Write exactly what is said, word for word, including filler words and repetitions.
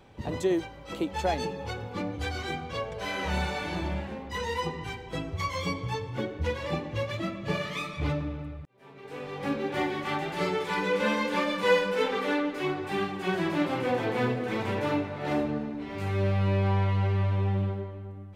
and do keep training.